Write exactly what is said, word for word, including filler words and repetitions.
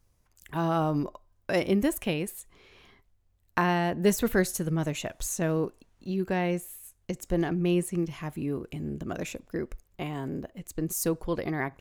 Um, in this case, uh, this refers to the mothership. So you guys, it's been amazing to have you in the mothership group, and it's been so cool to interact